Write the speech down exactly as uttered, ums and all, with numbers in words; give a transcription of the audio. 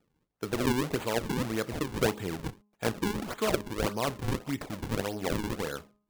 The video link is also on the episode show page, and please subscribe to our Mod YouTube channel while you're there.